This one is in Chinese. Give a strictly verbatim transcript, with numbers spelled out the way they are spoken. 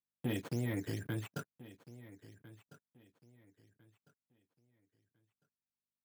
可以经验可以分享，可以经验可以分享，可以经验可以分享，可以经验可以分享。